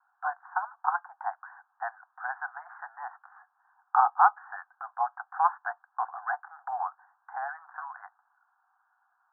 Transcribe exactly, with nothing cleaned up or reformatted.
But some architects and preservationists are upset about the prospect of a wrecking ball tearing through it.